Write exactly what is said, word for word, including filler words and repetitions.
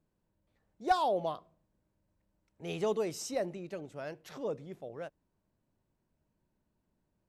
要么你就对献帝政权彻底否认，